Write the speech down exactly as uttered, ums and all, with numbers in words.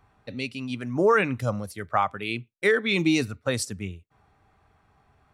at making even more income with your property, Airbnb is the place to be.